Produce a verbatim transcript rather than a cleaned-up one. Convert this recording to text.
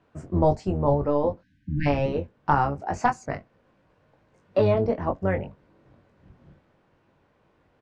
multimodal way of assessment, and it helped learning.